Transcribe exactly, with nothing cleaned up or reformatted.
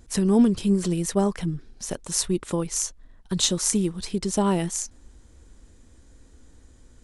"Sir Norman Kingsley is welcome," said the sweet voice, "and shall see what he desires."